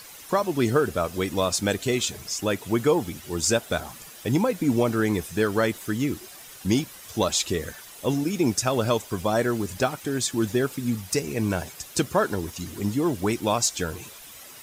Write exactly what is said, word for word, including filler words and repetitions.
Probably heard about weight loss medications like Wegovy or Zepbound, and you might be wondering if they're right for you. Meet PlushCare, a leading telehealth provider with doctors who are there for you day and night to partner with you in your weight loss journey.